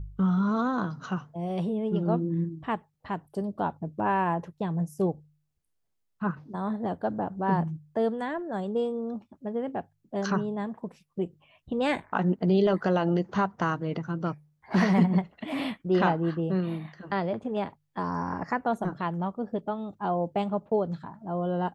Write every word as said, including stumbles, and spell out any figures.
อ๋อค่ะเออทีนี้อืหญิงก็ผัดมผัดจนกว่าแบบว่าทุกอย่างมันสุกค่ะเนาะแล้วก็แบบว่าอืมเติมน้ำหน่อยนึงมันจะได้แบบเออมีค่ะน้ำคลุกคลิกทีเนี้ย อันอันนี้เรากำลังนึกภาพตามเลยนะคะแบบ ดี ค่ะค่ะดีดีอืมค่ะอ่าแล้วทีเนี้ยอ่าขั้นตอนสำคัญค่ะเนาะก็คือต้องเอาแป้งข้าวโพดค่ะเราละ